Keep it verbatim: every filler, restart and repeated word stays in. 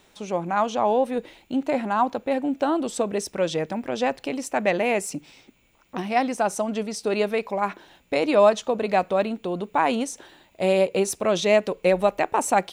No jornal já houve internauta perguntando sobre esse projeto. É um projeto que ele estabelece a realização de vistoria veicular periódica obrigatória em todo o país. É, esse projeto, eu vou até passar aqui